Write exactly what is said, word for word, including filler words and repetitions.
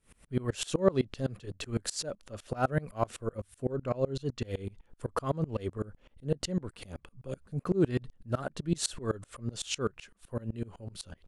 We were sorely tempted to accept the flattering offer of four dollars a day for common labor in a timber camp, but concluded not to be swerved from the search for a new home site.